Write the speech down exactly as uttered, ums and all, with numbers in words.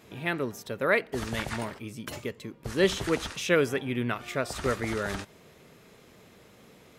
Handles to the right is in a more easy to get to position, which shows that you do not trust whoever you are in.